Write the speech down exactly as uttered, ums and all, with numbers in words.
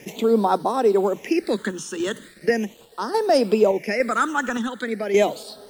through my body to where people can see it, then I may be okay, but I'm not going to help anybody else.